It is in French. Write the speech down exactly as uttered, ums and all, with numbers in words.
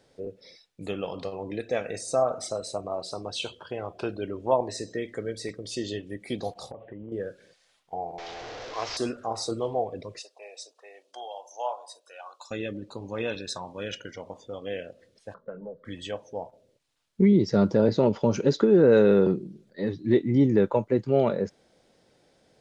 de l'An- dans l'Angleterre. Et ça, ça, ça m'a, ça m'a surpris un peu de le voir, mais c'était quand même, c'est comme si j'ai vécu dans trois pays euh, en un seul, un seul moment. Et donc c'était, c'était beau à voir, et c'était incroyable comme voyage, et c'est un voyage que je referai euh, certainement plusieurs fois. Oui, c'est intéressant, franchement. Est-ce que euh, est- l'île complètement,